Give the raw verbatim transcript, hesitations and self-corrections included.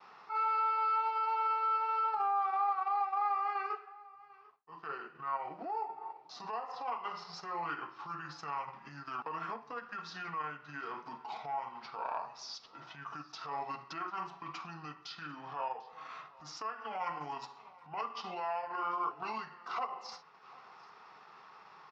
Okay, now, woo! So that's not necessarily a pretty sound either, but I hope that gives you an idea of the contrast. If you could tell the difference between the two, how the second one was much louder, really cuts